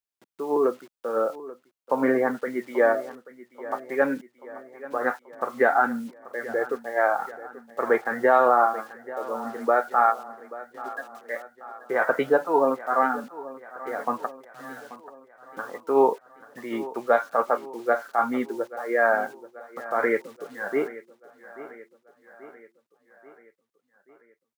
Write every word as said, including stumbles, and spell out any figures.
itu lebih ke pemilihan penyedia. Pasti kan banyak pekerjaan Pemda itu kayak perbaikan jalan, bangun jembatan. Kayak pihak ketiga tuh kalau sekarang pihak kontrak. Nah itu di tugas salah satu tugas kami, tugas saya, Mas Farid untuk nyari